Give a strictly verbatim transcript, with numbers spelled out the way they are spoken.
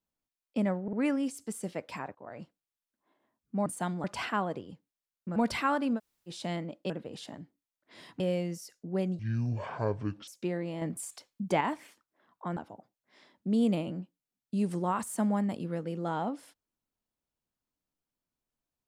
in a really specific category. More some mortality. Mortality motivation motivation is when you have experienced death on level, meaning you've lost someone that you really love,